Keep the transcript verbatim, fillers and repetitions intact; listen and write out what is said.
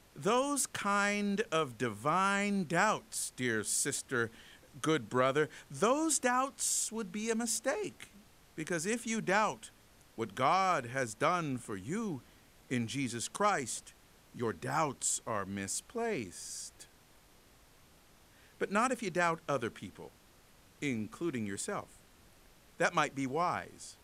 Those kind of divine doubts, dear sister, good brother, those doubts would be a mistake. Because if you doubt what God has done for you in Jesus Christ, your doubts are misplaced. But not if you doubt other people, including yourself. That might be wise.